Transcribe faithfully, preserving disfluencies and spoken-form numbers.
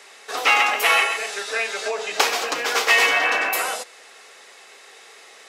Before she sits in there.